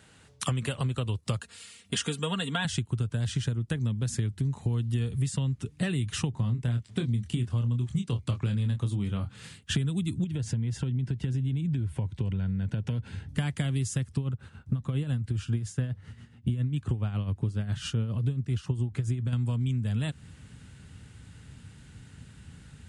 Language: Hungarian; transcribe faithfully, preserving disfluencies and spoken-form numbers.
amik, amik adottak. És közben van egy másik kutatás is, erről tegnap beszéltünk, hogy viszont elég sokan, tehát több mint kétharmaduk nyitottak lennének az újra. És én úgy, úgy veszem észre, hogy mintha ez egy ilyen időfaktor lenne. Tehát a ká ká vé szektornak a jelentős része ilyen mikrovállalkozás, a döntéshozó kezében van minden. Le